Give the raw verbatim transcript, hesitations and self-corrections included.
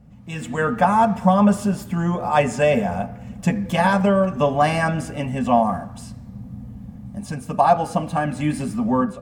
is where God promises through Isaiah to gather the lambs in his arms. And since the Bible sometimes uses the words